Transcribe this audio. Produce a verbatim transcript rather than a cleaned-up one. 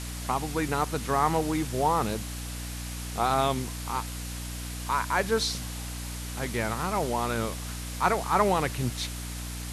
Probably not the drama we've wanted. Um, I, I, I just, again, I don't want to, I don't, I don't want to continue.